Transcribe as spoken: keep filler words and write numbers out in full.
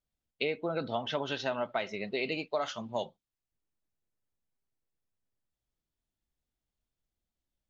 এ কোন একটা ধ্বংসাবশেষে আমরা পাইছি, কিন্তু এটা কি করা সম্ভব?